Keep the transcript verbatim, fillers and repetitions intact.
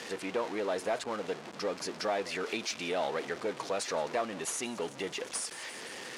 If you don't realize, that's one of the drugs that drives your H D L, right, your good cholesterol, down into single digits.